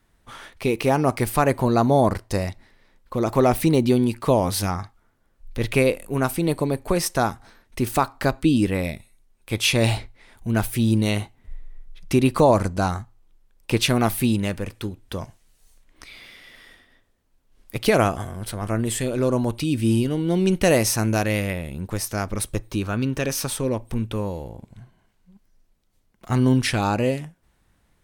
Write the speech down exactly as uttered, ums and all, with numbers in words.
che, che hanno a che fare con la morte, con la, con la fine di ogni cosa, perché una fine come questa ti fa capire che c'è una fine, ti ricorda che c'è una fine per tutto. È chiaro, insomma, avranno i suoi loro motivi, non, non mi interessa andare in questa prospettiva, mi interessa solo appunto annunciare